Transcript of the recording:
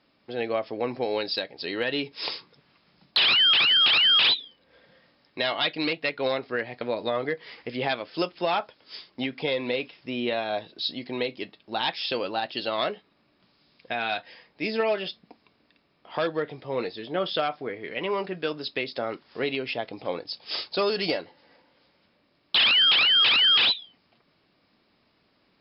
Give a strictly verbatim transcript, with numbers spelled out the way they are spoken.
I'm going to go out for one point one seconds. Are you ready? Now, I can make that go on for a heck of a lot longer. If you have a flip-flop, you can make the uh, you can make it latch so it latches on. Uh, these are all just hardware components. There's no software here. Anyone could build this based on Radio Shack components. So I'll do it again.